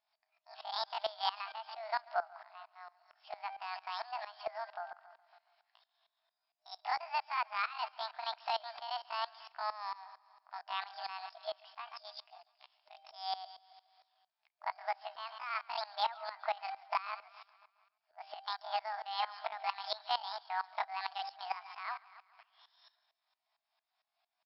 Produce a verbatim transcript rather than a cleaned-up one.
Experiência de inverno até se usa um pouco, né? Não se usa tanto ainda, mas se usa um pouco. E todas essas áreas têm conexões interessantes com, com termodinâmica e física estatística, porque quando você tenta aprender alguma coisa dos dados, você tem que resolver um problema de inferência ou um problema de otimização.